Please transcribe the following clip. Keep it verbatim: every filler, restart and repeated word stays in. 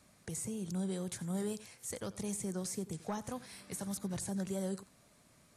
P C, el nueve ocho nueve, cero uno tres, dos siete cuatro. Estamos conversando el día de hoy